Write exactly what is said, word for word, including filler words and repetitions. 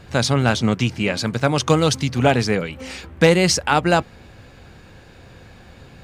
Estas son las noticias. Empezamos con los titulares de hoy. Pérez habla